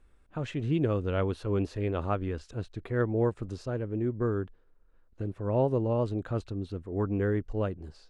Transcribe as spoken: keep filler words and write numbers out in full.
How should he know that I was so insane a hobbyist as to care more for the sight of a new bird than for all the laws and customs of ordinary politeness?